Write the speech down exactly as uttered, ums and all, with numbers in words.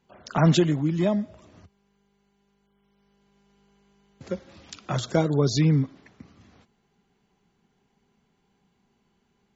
Angeli William, Asghar Wazim